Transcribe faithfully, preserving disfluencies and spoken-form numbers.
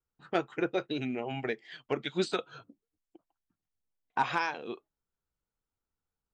No me acuerdo del nombre, porque justo ajá,